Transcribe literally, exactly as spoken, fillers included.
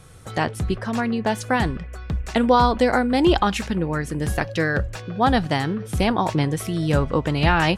that's become our new best friend. And while there are many entrepreneurs in this sector, one of them, Sam Altman, the C E O of OpenAI,